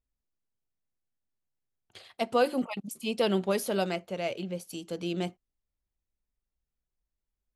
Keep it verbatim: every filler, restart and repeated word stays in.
E poi con quel vestito non puoi solo mettere il vestito, devi mettere...